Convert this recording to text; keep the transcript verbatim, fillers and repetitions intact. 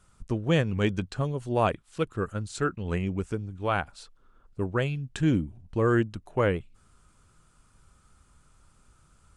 The wind made the tongue of light flicker uncertainly within the glass. The rain, too, blurred the quay.